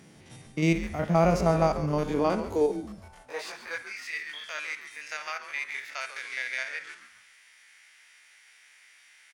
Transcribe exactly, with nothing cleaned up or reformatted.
एक अठारह साल नौजवान को दहशतगर्दी से मुतालिक इल्जामात में गिरफ्तार कर लिया गया है।